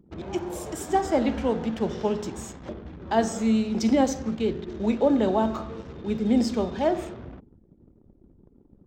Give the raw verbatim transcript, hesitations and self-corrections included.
It's, it's just a little bit of politics. As the Engineers Brigade, we only work with the Ministry of Health